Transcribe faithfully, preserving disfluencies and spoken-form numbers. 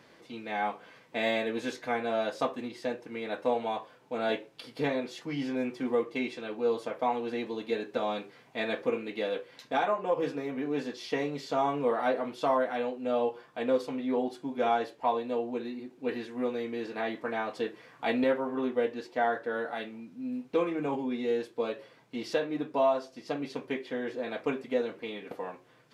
now, and it was just kind of something he sent to me, and I told him uh, when I can squeeze it into rotation I will, so I finally was able to get it done, and I put them together. Now I don't know his name. Was it Shang Tsung, or I, I'm sorry, I don't know. I know some of you old school guys probably know what it, what his real name is and how you pronounce it. I never really read this character. I don't even know who he is, but he sent me the bust, he sent me some pictures, and I put it together and painted it for him.